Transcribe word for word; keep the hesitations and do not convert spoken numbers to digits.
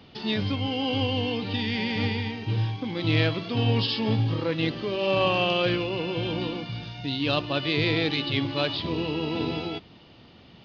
Звуки мне в душу проникают, я поверить им хочу.